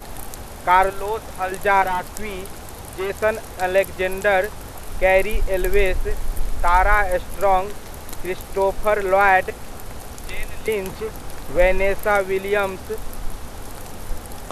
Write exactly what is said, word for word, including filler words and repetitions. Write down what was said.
Carlos Alazraqui, जेसन Alexander, Cary Elwes, तारा strong, Christopher Lloyd, Jane Lynch, Vanessa Williams,